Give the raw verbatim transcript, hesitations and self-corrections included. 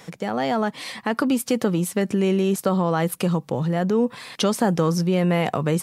tak ďalej, ale ako by ste to vysvetlili z toho laického pohľadu, čo sa dozvieme o